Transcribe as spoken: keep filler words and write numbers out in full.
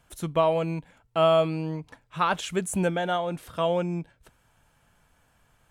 zu bauen, ähm, hart schwitzende Männer und Frauen